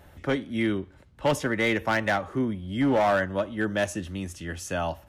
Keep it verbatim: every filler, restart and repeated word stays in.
Put you post every day to find out who you are and what your message means to yourself.